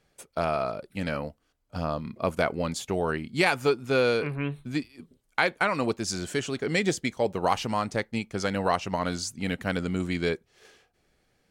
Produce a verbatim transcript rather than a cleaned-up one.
uh, you know, um, of that one story. Yeah, the the mm-hmm. the I, I don't know what this is officially. It may just be called the Rashomon technique, because I know Rashomon is, you know, kind of the movie that